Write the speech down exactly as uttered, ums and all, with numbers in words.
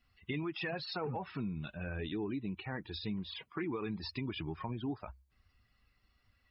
in which, as so often, uh, your leading character seems pretty well indistinguishable from his author.